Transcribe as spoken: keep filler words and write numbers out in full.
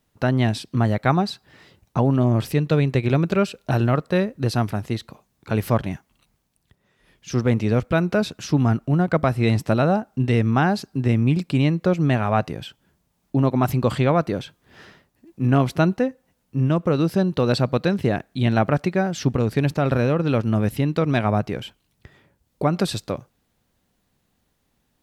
montañas Mayacamas, a unos ciento veinte kilómetros al norte de San Francisco, California. Sus veintidós plantas suman una capacidad instalada de más de mil quinientos megavatios, uno coma cinco gigavatios. No obstante, no producen toda esa potencia y en la práctica su producción está alrededor de los novecientos megavatios. ¿Cuánto es esto?